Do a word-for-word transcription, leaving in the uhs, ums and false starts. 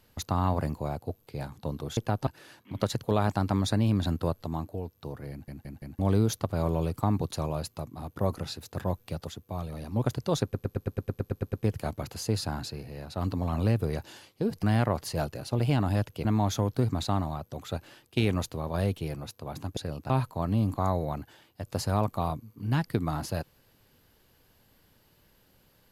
nostaa aurinkoa ja kukkia tuntuisi sitä. Mutta sitten kun lähdetään tämmöisen ihmisen tuottamaan kulttuuriin, niin, niin, niin. Mulla oli ystävä, jolla oli kamputsalaista progressiivista rockia tosi paljon ja mulla kästi tosi pitkään päästä sisään siihen ja se antoi mulle levyjä ja yhtenä erot sieltä ja se oli hieno hetki. Mä olisi ollut tyhmä sanoa, että onko se kiinnostavaa vai ei kiinnostavaa. Sitä siltä tahkoa niin kauan, että se alkaa näkymään se,